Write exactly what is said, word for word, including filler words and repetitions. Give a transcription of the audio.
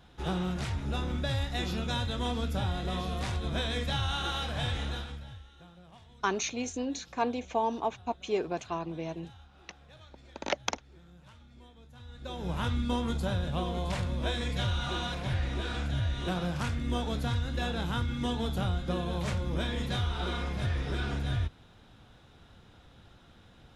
Anschließend kann die Form auf Papier übertragen werden.